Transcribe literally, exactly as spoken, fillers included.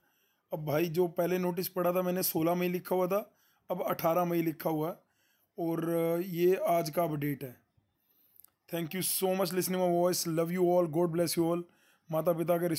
अब भाई जो पहले नोटिस पड़ा था मैंने सोलह मई लिखा हुआ था, अब अठारह मई लिखा हुआ है और ये आज का अपडेट है। Thank you so much listening my voice, love you all, God bless you all. माता पिता के